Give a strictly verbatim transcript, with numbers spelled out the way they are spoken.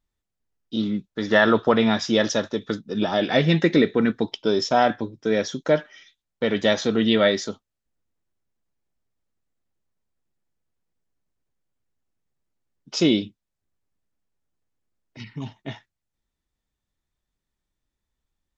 y pues ya lo ponen así al sartén. Pues la- hay gente que le pone un poquito de sal, poquito de azúcar, pero ya solo lleva eso. Sí,